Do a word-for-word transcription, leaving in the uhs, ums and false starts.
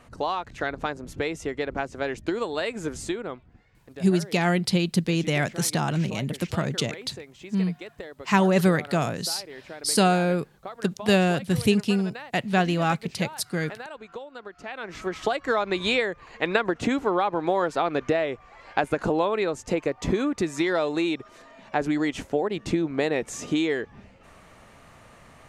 clock, trying to find some space here, getting past defenders through the legs of Sunum. Who is guaranteed to be there at the start and the end of the project, mm. however it goes. So the, the the thinking at Value Architects Group. And that'll be goal number ten on, for Schleicher on the year, and number two for Robert Morris on the day, as the Colonials take a two to zero lead as we reach forty-two minutes here